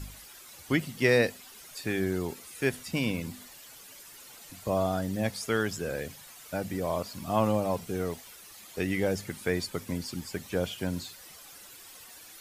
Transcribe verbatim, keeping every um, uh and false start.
If we could get to fifteen by next Thursday, that'd be awesome. I don't know what I'll do. That you guys could Facebook me some suggestions.